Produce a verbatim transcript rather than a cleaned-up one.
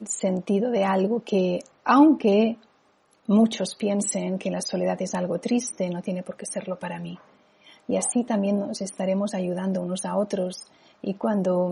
sentido de algo que, aunque muchos piensen que la soledad es algo triste, no tiene por qué serlo para mí. Y así también nos estaremos ayudando unos a otros. Y cuando